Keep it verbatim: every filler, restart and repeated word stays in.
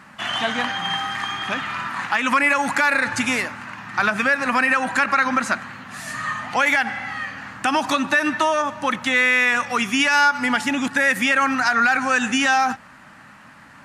¿Sí, alguien? ¿Sí? Ahí los van a ir a buscar, chiquillos. A las de verde los van a ir a buscar para conversar. Oigan, estamos contentos porque hoy día, me imagino que ustedes vieron a lo largo del día